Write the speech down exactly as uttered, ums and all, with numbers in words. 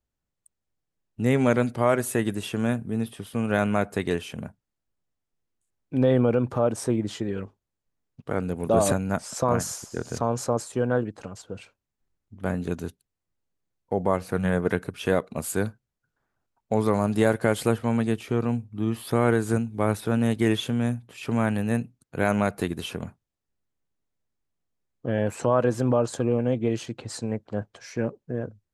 Neymar'ın Paris'e gidişi mi? Vinicius'un Real Madrid'e gelişi mi? Neymar'ın Paris'e gidişi diyorum. Ben de burada Daha seninle sans aynı fikirde. sansasyonel bir transfer. Bence de o Barcelona'ya bırakıp şey yapması. O zaman diğer karşılaşmama geçiyorum. Luis Suarez'in Barcelona'ya gelişi mi? Tchouaméni'nin Real Madrid'e gidişi mi? Ee, Suarez'in Barcelona'ya gelişi kesinlikle. Şu, e,